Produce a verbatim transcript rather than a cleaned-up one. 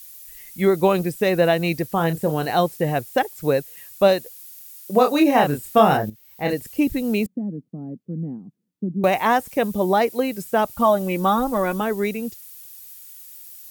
You were going to say that I need to find someone else to have sex with, but what we have is fun, and it's keeping me satisfied for now. So do I ask him politely to stop calling me Mom, or am I reading